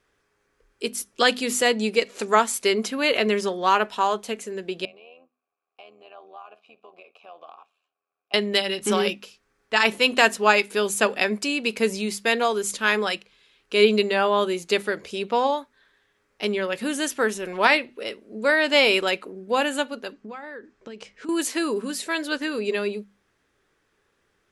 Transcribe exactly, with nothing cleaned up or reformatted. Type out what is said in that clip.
it's like you said, you get thrust into it and there's a lot of politics in the beginning and then a lot of people get killed off. And then it's mm-hmm. like, I think that's why it feels so empty, because you spend all this time like getting to know all these different people and you're like, who's this person? Why, where are they? Like, what is up with the, where, like, who's who? Who's friends with who? You know, you